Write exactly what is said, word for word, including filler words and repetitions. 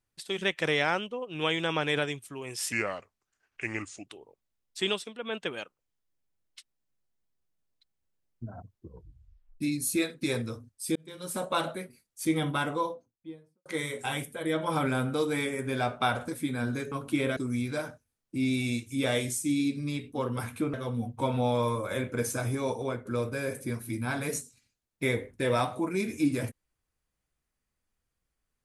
Estoy recreando, no hay una manera de influenciar en el futuro, sino simplemente verlo. Claro. Sí, sí entiendo, sí entiendo esa parte. Sin embargo, pienso que ahí estaríamos hablando de, de la parte final de no quiera tu vida y, y ahí sí, ni por más que una como, como el presagio o el plot de Destino Final es que te va a ocurrir y ya